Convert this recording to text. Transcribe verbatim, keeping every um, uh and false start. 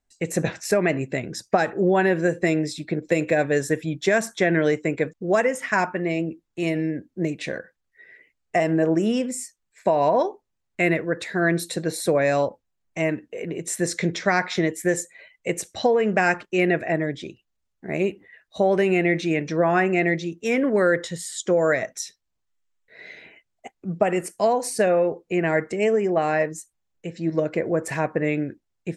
it's about so many things. But one of the things you can think of is if you just generally think of what is happening in nature, and the leaves fall and it returns to the soil, and it's this contraction, it's this, it's pulling back in of energy, right? Holding energy and drawing energy inward to store it. But it's also in our daily lives, if you look at what's happening, if